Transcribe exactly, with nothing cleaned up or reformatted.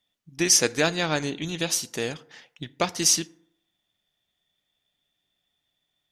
Dès sa dernière année universitaire, il participe